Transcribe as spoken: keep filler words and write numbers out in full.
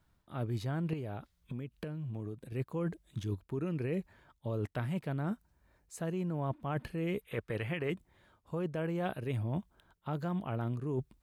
ᱚᱵᱷᱤᱡᱟᱱ ᱨᱮᱭᱟᱜ ᱢᱤᱫᱴᱟᱝ ᱢᱩᱲᱩᱫ ᱨᱮᱠᱚᱨᱰ ᱡᱩᱜᱽᱯᱩᱨᱟᱱ ᱨᱮ ᱚᱞ ᱛᱟᱦᱮᱸ ᱠᱟᱱᱟ ᱾ ᱥᱟᱹᱨᱤ, ᱱᱚᱣᱟ ᱯᱟᱴᱷ ᱨᱮ ᱮᱯᱮᱨᱦᱮᱰᱮᱡ ᱦᱳᱭ ᱫᱟᱲᱮᱭᱟᱜ ᱨᱮᱦᱚᱸ ᱟᱜᱟᱢ ᱟᱲᱟᱝ ᱨᱩᱯ